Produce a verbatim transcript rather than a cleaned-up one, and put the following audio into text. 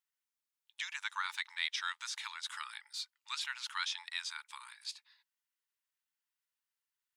Due to the graphic nature of this killer's crimes, listener discretion is advised.